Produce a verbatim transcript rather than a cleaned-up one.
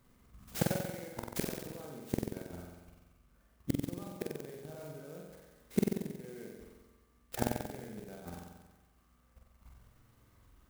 사랑의 관계에 소망이 있습니다. 이 소망 때문에 사람들은 히든을 잘 알게 됩니다.